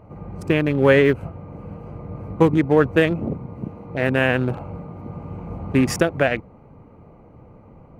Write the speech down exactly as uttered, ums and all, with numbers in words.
standing wave boogie board thing, and then the step bag.